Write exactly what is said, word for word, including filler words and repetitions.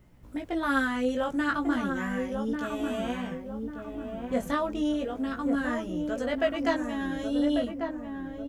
ไม่เป็นไรรอบหน้าเอาใหม่ไงแกอย่าเศร้าดีรอบหน้าเอาใหม่เราจะได้ไปด้วยกันไง